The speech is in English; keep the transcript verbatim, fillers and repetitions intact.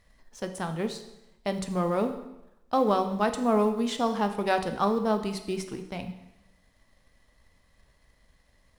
said Saunders. And tomorrow? Oh well, by tomorrow we shall have forgotten all about this beastly thing.